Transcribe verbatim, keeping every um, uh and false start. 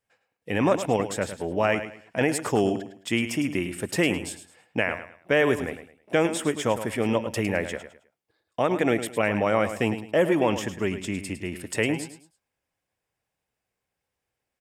in a much more accessible way, and it's called G T D for Teens. Now, bear with me. Don't switch off if you're not a teenager. I'm going to explain why I think everyone should read G T D for Teens,